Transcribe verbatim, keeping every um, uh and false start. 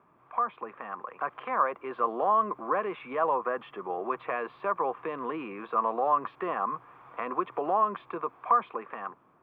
Parsley family. A carrot is a long reddish-yellow vegetable which has several thin leaves on a long stem and which belongs to the parsley family.